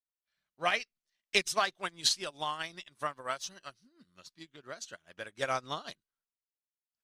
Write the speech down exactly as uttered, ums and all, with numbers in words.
right? It's like when you see a line in front of a restaurant, like, hmm, must be a good restaurant. I better get online.